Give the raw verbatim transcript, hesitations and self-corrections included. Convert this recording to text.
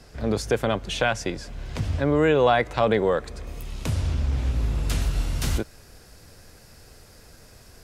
and to stiffen up the chassis. And we really liked how they worked.